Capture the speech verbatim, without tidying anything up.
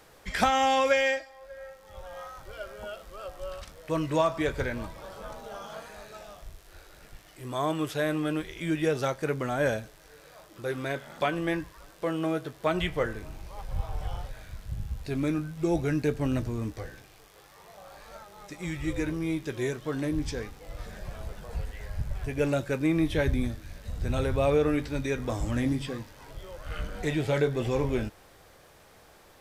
खावे तो दुआ पिया करें ना इमाम हुसैन मैंने इहो जिहा ज़ाकिर बनाया है भाई मैं पाँच मिनट पढ़ना हो तो पाँच ही पढ़ लें तो मैंने दो घंटे पढ़ना पे मैं पढ़ लें तो इहो जी गर्मी तो ढेर पढ़ना ही नहीं चाहिए तो गल्लां करनी नहीं चाहिए तो नाले बावेरों इतने देर बहावना ही नहीं चाहिए ये जो साढ़े बजुर्ग हैं